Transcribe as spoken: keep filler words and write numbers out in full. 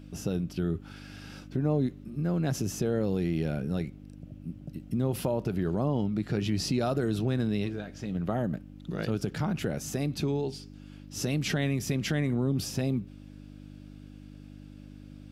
sudden through through no no necessarily uh, like no fault of your own, because you see others win in the exact same environment. Right. So it's a contrast. Same tools, same training, same training rooms, same